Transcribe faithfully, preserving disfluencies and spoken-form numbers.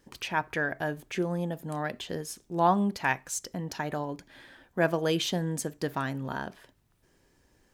chapter of Julian of Norwich's long text entitled Revelations of Divine Love.